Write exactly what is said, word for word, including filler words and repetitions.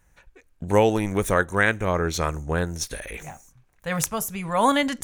rolling with our granddaughters on Wednesday. Yeah. They were supposed to be rolling into